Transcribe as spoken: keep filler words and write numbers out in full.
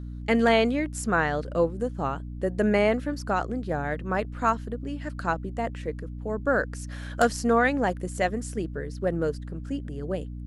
And Lanyard smiled over the thought that the man from Scotland Yard might profitably have copied that trick of poor Burke's, of snoring like the Seven Sleepers when most completely awake.